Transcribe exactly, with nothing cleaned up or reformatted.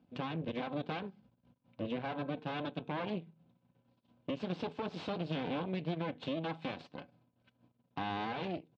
time? Did you have a good time? Did you have a good time at the party? E se você fosse só dizer, eu me diverti na festa? I